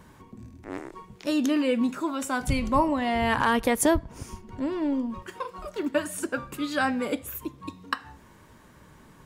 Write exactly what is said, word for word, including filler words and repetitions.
Hey, là, le micro va sentir bon euh, en ketchup. Mmh. Je me sens plus jamais ici.